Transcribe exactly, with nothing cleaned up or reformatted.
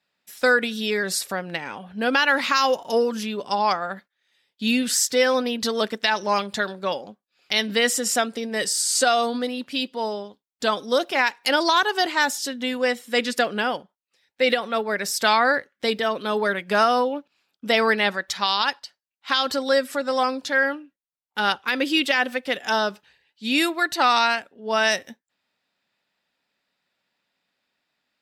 thirty years from now. No matter how old you are, you still need to look at that long-term goal. And this is something that so many people don't look at. And a lot of it has to do with they just don't know. They don't know where to start. They don't know where to go. They were never taught how to live for the long term. Uh, I'm a huge advocate of you were taught what